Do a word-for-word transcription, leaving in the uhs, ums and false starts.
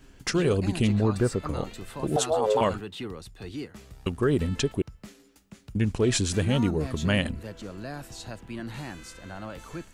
Trail became more difficult, but was all part of great antiquity. In places the handiwork of man.